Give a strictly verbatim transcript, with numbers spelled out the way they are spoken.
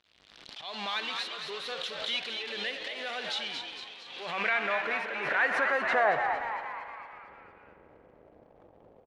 हम मालिक से दोसर छुट्टी के लेल नहीं कहि रहल छी, वो हमरा नौकरी से निकाल सकै छै।